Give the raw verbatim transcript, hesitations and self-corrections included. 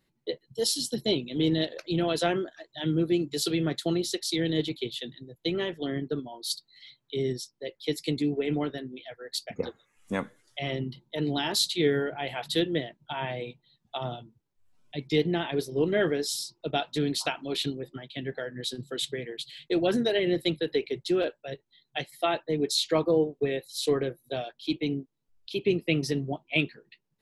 this is the thing. I mean, uh, you know, as I'm, I'm moving, this will be my twenty-sixth year in education. And the thing I've learned the most is that kids can do way more than we ever expected. Yeah. Yep. And, and last year, I have to admit, I, um, I did not, I was a little nervous about doing stop motion with my kindergartners and first graders. It wasn't that I didn't think that they could do it, but I thought they would struggle with sort of the keeping, keeping things in one, anchored.